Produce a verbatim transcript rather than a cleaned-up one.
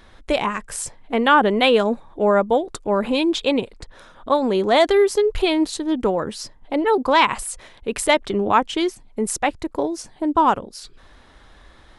the axe, and not a nail, or a bolt, or hinge in it, only leathers and pins to the doors, and no glass, except in watches, and spectacles, and bottles.